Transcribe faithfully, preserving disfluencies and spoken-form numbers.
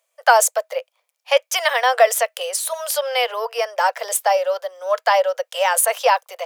ಆಸ್ಪತ್ರೆ ಹೆಚ್ಚಿನ ಹಣ ಗಳಿಸಕ್ಕೆ ಸುಮ್ ಸುಮ್ನೆ ರೋಗಿಯನ್ ದಾಖಲಿಸ್ತಾ ಇರೋದನ್ನ ನೋಡ್ತಾ ಇರೋದಕ್ಕೆ ಅಸಹ್ಯ ಆಗ್ತಿದೆ.